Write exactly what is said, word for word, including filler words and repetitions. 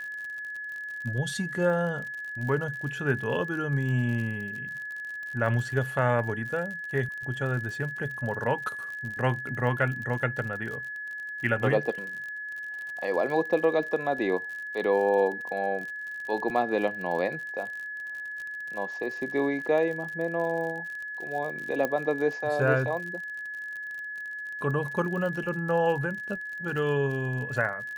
Música, bueno, escucho de todo, pero mi la música favorita que he escuchado desde siempre es como rock, rock, rock, al- rock alternativo. ¿Y la Rock tuya? alternativo. Igual me gusta el rock alternativo, pero como un poco más de los noventa. No sé si te ubicáis más o menos como de las bandas de O esa, de sea, esa onda. conozco algunas de los noventa, pero, o sea,